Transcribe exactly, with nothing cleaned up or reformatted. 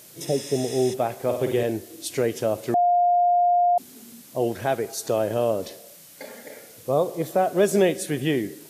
Take them all back up again straight after. Old habits die hard. Well, if that resonates with you,